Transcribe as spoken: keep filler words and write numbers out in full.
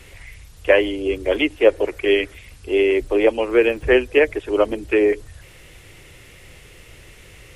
que hay en Galicia, porque eh, podíamos ver en Celtia que seguramente